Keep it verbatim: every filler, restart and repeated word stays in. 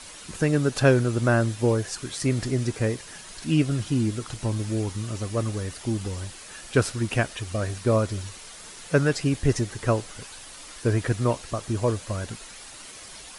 something in the tone of the man's voice which seemed to indicate that even he looked upon the warden as a runaway schoolboy, just recaptured by his guardian, and that he pitied the culprit, though he could not but be horrified at